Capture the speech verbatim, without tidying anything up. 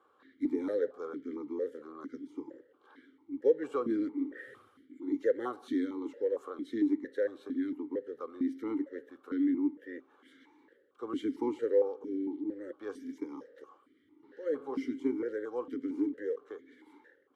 ideale per, per la durata della canzone. Un po' bisogna richiamarci alla scuola francese che ci ha insegnato proprio ad amministrare questi tre minuti come se fossero una pièce di teatro. Poi può succedere delle volte, per esempio, che